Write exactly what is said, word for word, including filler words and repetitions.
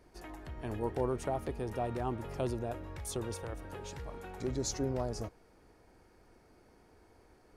And work order traffic has died down because of that service verification part. It just streamlines